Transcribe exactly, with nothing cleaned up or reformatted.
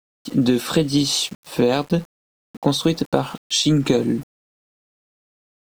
de Frederiksberg construite par Schinkel.